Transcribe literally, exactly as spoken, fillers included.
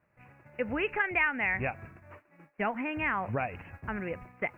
If we come down there, yeah. don't hang out, right. I'm going to be upset.